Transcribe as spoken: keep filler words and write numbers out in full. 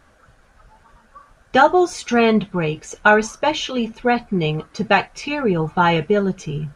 Double strand breaks are especially threatening to bacterial viability.